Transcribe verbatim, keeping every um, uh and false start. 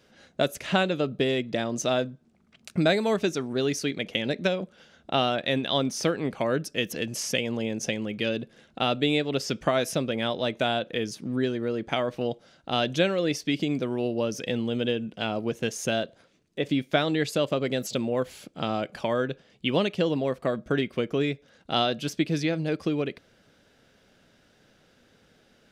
That's kind of a big downside. Megamorph is a really sweet mechanic though. Uh, and on certain cards, it's insanely, insanely good. Uh, being able to surprise something out like that is really, really powerful. Uh, generally speaking, the rule was in limited uh, with this set. If you found yourself up against a morph uh, card, you want to kill the morph card pretty quickly, uh, just because you have no clue what it